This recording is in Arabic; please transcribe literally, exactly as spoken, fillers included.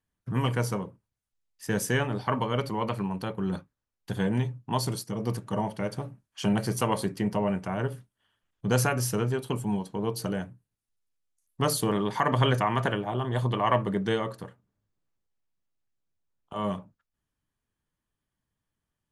هم لكذا سبب. سياسيا الحرب غيرت الوضع في المنطقة كلها. انت فاهمني، مصر استردت الكرامة بتاعتها عشان نكسة سبعة وستين طبعا انت عارف، وده ساعد السادات يدخل في مفاوضات سلام. بس والحرب خلت عامة العالم ياخد العرب بجدية أكتر. اه.